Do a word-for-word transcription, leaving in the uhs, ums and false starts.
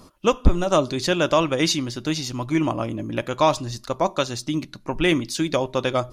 Lõppev nädal tõi selle talve esimese tõsisema külmalaine, millega kaasnesid ka pakkasest tingitud probleemid sõiduautodega